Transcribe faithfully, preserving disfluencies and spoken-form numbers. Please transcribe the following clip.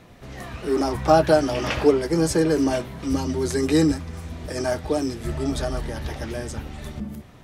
unapata na unakula, lakini sasa ile mambo zingine inakuwa ni vigumu sana kuyatekeleza.